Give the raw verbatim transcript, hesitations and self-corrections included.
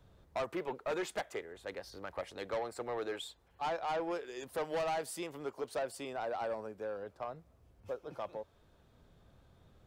Are people, are there spectators, I guess is my question. They're going somewhere where there's... I, I would, from what I've seen, from the clips I've seen, I, I don't think there are a ton, but a couple.